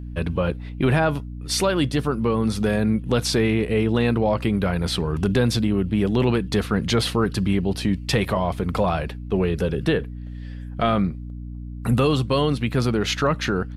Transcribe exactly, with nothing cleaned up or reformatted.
but it would have slightly different bones than, let's say, a land-walking dinosaur. The density would be a little bit different just for it to be able to take off and glide the way that it did. Um, those bones, because of their structure,